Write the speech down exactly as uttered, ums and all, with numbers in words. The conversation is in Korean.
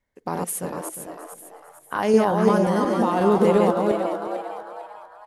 말했어요. 아이의 엄마는 마을로 내려가고